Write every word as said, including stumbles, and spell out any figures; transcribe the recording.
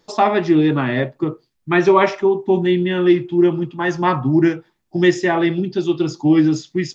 gostava de ler na época, mas eu acho que eu tornei minha leitura muito mais madura, comecei a ler muitas outras coisas, fui